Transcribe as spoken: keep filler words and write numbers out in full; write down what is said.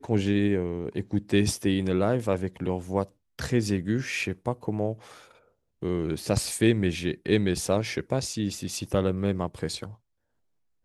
quand j'ai euh, écouté Stayin' Alive avec leur voix très aiguë, je sais pas comment euh, ça se fait, mais j'ai aimé ça. Je sais pas si, si, si tu as la même impression.